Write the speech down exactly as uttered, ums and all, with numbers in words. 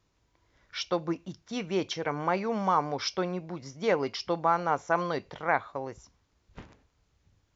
Чтобы идти вечером мою маму что-нибудь сделать, чтобы она со мной трахалась.